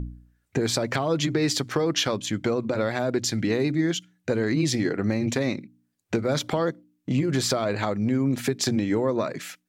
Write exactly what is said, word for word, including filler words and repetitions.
Their psychology-based approach helps you build better habits and behaviors that are easier to maintain. The best part? You decide how Noom fits into your life.